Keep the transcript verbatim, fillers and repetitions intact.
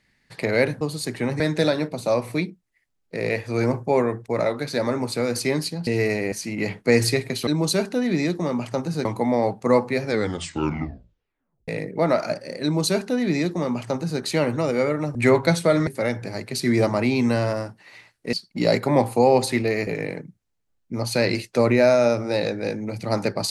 que ver doce secciones diferentes. El año pasado fui, eh, estuvimos por, por algo que se llama el Museo de Ciencias, eh, sí, especies que son... El museo está dividido como en bastantes secciones, como propias de Venezuela. Eh, bueno, a- el museo está dividido como en bastantes secciones, ¿no? Debe haber unas... Yo casualmente diferentes, hay que si vida marina, es- y hay como fósiles, no sé, historia de, de nuestros antepasados.